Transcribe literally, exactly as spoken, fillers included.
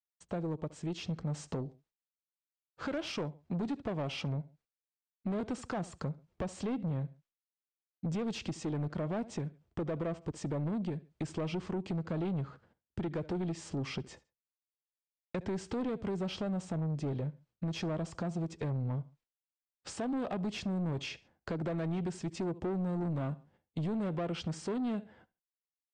ставила подсвечник на стол. «Хорошо, будет по-вашему. Но это сказка, последняя». Девочки сели на кровати, подобрав под себя ноги и сложив руки на коленях, приготовились слушать. «Эта история произошла на самом деле», — начала рассказывать Эмма. В самую обычную ночь, когда на небе светила полная луна, юная барышня Соня